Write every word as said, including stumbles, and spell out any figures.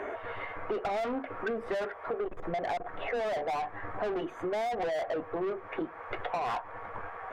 The armed reserve policemen of Kerala police now wear a blue peaked cap.